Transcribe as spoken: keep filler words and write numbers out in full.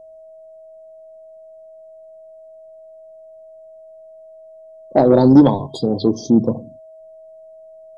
Eh, grandi macchine sono uscite.